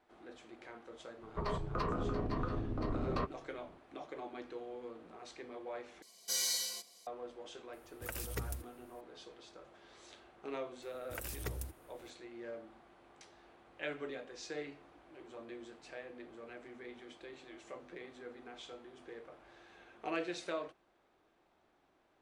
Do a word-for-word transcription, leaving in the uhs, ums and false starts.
literally camped outside my house in Hertfordshire, uh, knocking on, knocking on my door and asking my wife I was, what's it like to live with a madman and all this sort of stuff. And I was, uh, you know, obviously um, everybody had their say. It was on News at ten, it was on every radio station, it was front page of every national newspaper. And I just felt